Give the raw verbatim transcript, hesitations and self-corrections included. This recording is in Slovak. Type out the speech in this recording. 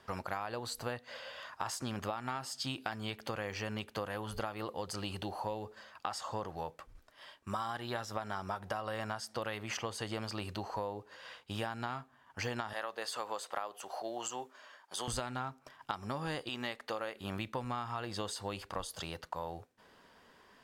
kráľovstve a s ním dvanásti a niektoré ženy, ktoré uzdravil od zlých duchov a z chorôb. Mária, zvaná Magdaléna, z ktorej vyšlo sedem zlých duchov, Jana, žena Herodesovho správcu Chúzu, Zuzana a mnohé iné, ktoré im vypomáhali zo svojich prostriedkov.